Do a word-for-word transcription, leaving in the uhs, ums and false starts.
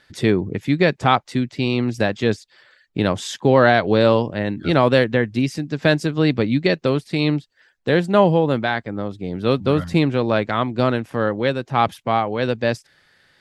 Two, if you get top two teams that just, you know, score at will, and you know they're they're decent defensively, but you get those teams, there's no holding back in those games. Those those right. teams are like, I'm gunning for we're the top spot, we're the best.